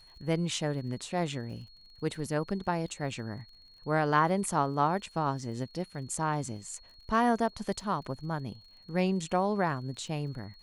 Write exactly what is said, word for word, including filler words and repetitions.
then showed him the treasury, which was opened by a treasurer, where Aladdin saw large vases of different sizes, piled up to the top with money, ranged all round the chamber,